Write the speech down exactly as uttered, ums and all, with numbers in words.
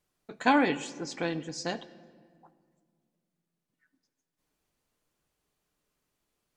For courage, the stranger said.